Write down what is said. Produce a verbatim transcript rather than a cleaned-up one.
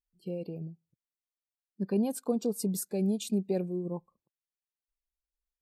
теорему. Наконец кончился бесконечный первый урок.